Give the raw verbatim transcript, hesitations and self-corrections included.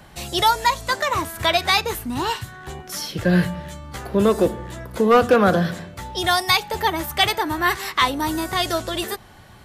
いろんな人から好かれたいですね。違う、この子小悪魔だ。いろんな人から好かれたまま曖昧な態度を取り続け